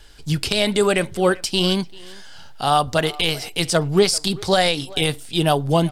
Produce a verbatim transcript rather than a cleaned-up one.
You can do it in fourteen, uh, but it, it, it's a risky play if, you know, one